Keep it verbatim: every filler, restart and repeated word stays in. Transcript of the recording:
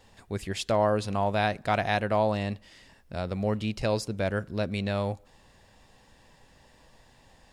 with your stars and all that. Got to add it all in. Uh, the more details, the better. Let me know.